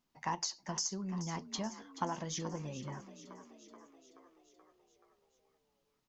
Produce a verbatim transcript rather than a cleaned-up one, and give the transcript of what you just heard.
destacats del seu llinatge a la regió de Lleida.